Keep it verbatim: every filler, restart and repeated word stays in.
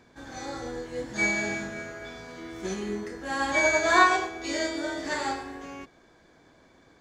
Think about